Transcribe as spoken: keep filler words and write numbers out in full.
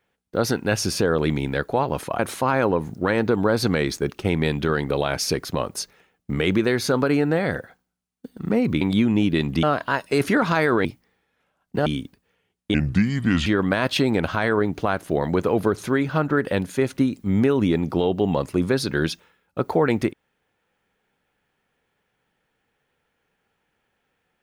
doesn't necessarily mean they're qualified. A file of random resumes that came in during the last six months. Maybe there's somebody in there. Maybe you need Indeed. Uh, I, if you're hiring, Indeed. Indeed is your matching and hiring platform with over three hundred fifty million global monthly visitors, according to